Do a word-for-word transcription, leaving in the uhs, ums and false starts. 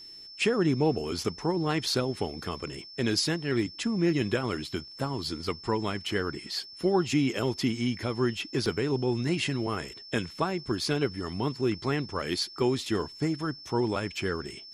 Charity Mobile is the pro-life cell phone company and has sent nearly two million dollars to thousands of pro-life charities. four G L T E coverage is available nationwide, and five percent of your monthly plan price goes to your favorite pro-life charity.